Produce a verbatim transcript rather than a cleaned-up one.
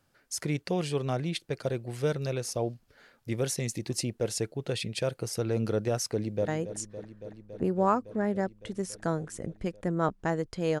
scriitori, jurnaliști pe care guvernele sau diverse instituții îi persecută și încearcă să le îngrădească liber. We walk right up to the skunks and pick them up by the tail.